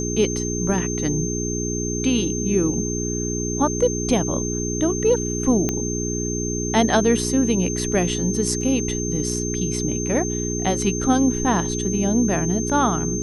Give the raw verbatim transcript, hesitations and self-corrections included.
It, Bracton. D, you. What the devil? Don't be a fool. And other soothing expressions escaped this peacemaker as he clung fast to the young baronet's arm.